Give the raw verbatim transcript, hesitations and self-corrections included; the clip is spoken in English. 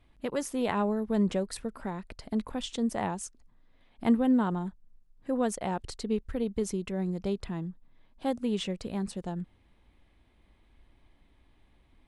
It was the hour when jokes were cracked and questions asked, and when Mamma, who was apt to be pretty busy during the daytime, had leisure to answer them.